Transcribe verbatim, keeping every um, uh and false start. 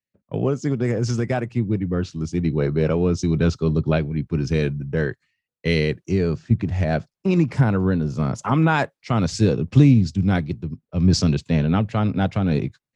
I want to see what they got. Since they got to keep Whitney merciless anyway, man. I want to see what that's going to look like when he put his head in the dirt. And if he could have any kind of renaissance, I'm not trying to sell it. Please do not get the, a misunderstanding. I'm trying not trying to